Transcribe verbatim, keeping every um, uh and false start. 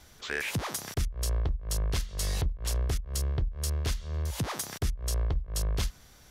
Fish.